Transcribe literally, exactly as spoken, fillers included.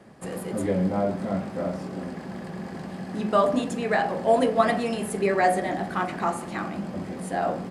It's okay, not in Contra Costa. You both need to be, re only one of you needs to be a resident of Contra Costa County. Okay. So.